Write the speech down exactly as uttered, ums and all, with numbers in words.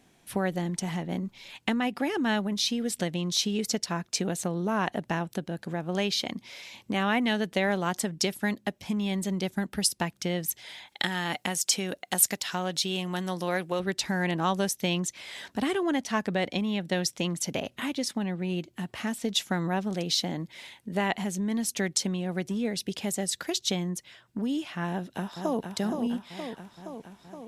for them to heaven. And my grandma, when she was living, she used to talk to us a lot about the book of Revelation. Now, I know that there are lots of different opinions and different perspectives uh, as to eschatology and when the Lord will return and all those things, but I don't want to talk about any of those things today. I just want to read a passage from Revelation that has ministered to me over the years, because as Christians, we have a hope, a don't hope, we? A hope, a hope, a hope.